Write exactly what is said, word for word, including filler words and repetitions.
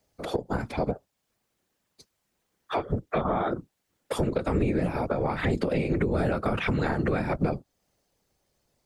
ผมอะพอแบบครับเอ่อผมก็ต้องมีเวลาแบบว่าให้ตัวเองด้วยแล้วก็ทำงานด้วยครับแบบ